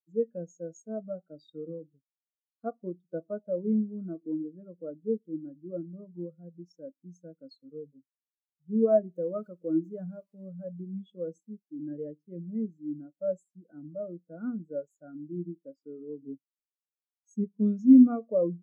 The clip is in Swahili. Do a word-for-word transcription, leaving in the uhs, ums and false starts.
zeka saa saba kasorobo. Hapo tutapata wingu na kuongezeka kwa joto na jua ndogo hadi saa tisa kasorobo. Jua litawaka kuanzia hapo hadi mwisho wa siku na liachie mwezi nafasi ambao utaanza saa mbili kasorobo. Siku nzima kwa